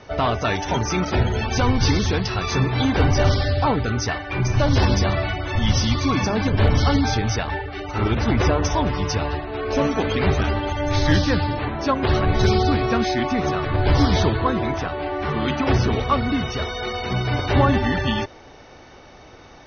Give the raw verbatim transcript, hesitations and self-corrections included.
搭载创新图将评选产生一等奖、二等奖、三等奖以及最佳应用安全奖和最佳创意奖。通过评选，实践组将产生最佳实践奖、最受欢迎奖和优秀案例奖。关于比